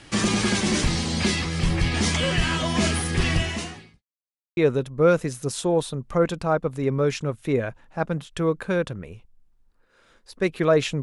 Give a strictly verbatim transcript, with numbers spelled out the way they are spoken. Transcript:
That birth is the source and prototype of the emotion of fear happened to occur to me. Speculation